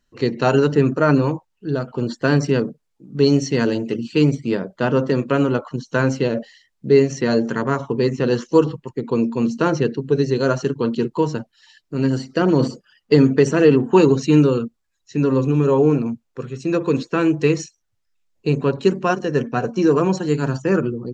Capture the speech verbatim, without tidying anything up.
que tarde o temprano la constancia vence a la inteligencia, tarde o temprano la constancia vence al trabajo, vence al esfuerzo, porque con constancia tú puedes llegar a hacer cualquier cosa. No necesitamos empezar el juego siendo, siendo los número uno, porque siendo constantes en cualquier parte del partido vamos a llegar a hacerlo.